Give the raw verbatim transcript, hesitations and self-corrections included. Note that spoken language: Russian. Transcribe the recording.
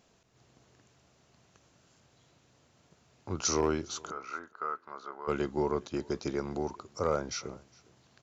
джой скажи как называли город екатеринбург раньше